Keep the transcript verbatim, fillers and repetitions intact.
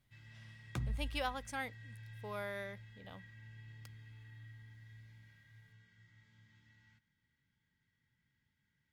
And thank you, Alex Arndt, for, you know,